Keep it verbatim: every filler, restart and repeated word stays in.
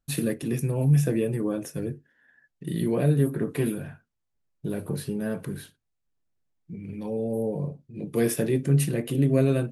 chilaquiles no me sabían igual, ¿sabes? Igual yo creo que la, la cocina, pues, no, no puede salirte un chilaquil igual a la